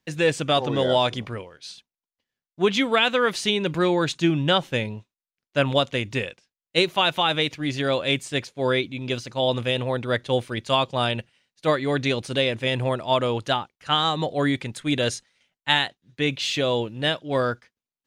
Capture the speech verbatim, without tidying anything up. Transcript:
is this about oh, the Milwaukee yeah. Brewers. Would you rather have seen the Brewers do nothing than what they did? eight five five, eight three zero, eight six four eight. You can give us a call on the Van Horn Direct toll-free talk line. Start your deal today at van horn auto dot com, or you can tweet us at Big Show Network.